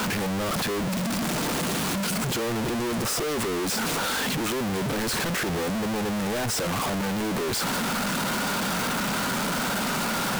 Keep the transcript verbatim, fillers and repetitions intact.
and not to join in any of the flavors usually made by his countrymen, the men of Nyassa, on their neighbors.